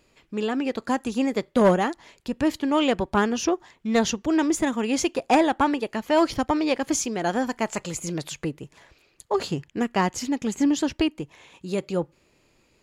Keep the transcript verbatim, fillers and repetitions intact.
Μιλάμε για το κάτι γίνεται τώρα και πέφτουν όλοι από πάνω σου να σου πούν να μην στεναχωριέσαι και έλα πάμε για καφέ. Όχι, θα πάμε για καφέ σήμερα. Δεν θα κάτσεις να κλειστείς μες στο σπίτι. Όχι, να κάτσεις να κλειστείς μες στο σπίτι. Γιατί ο